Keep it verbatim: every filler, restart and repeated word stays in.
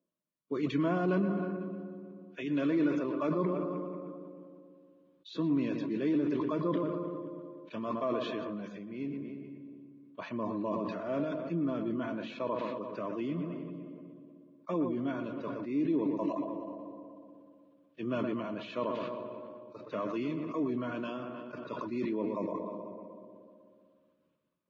وإجمالا فإن ليلة القدر سميت بليلة القدر كما قال الشيخ ابن عثيمين رحمه الله تعالى إما بمعنى الشرف والتعظيم أو بمعنى التقدير والقضاء، إما بمعنى الشرف والتعظيم أو بمعنى التقدير والقضاء.